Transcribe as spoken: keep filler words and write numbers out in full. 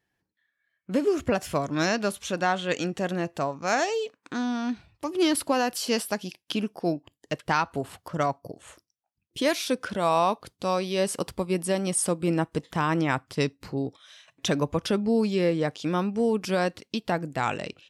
Wybór platformy do sprzedaży internetowej hmm, powinien składać się z takich kilku etapów, kroków. Pierwszy krok to jest odpowiedzenie sobie na pytania typu czego potrzebuję, jaki mam budżet i tak dalej.